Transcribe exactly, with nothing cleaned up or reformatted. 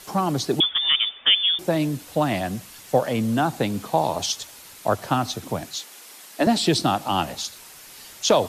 promise that thing plan for a nothing cost or consequence. And that's just not honest. So